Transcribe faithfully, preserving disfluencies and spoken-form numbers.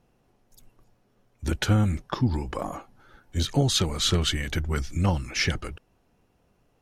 The term Kuruba is also associated with non-shepherd.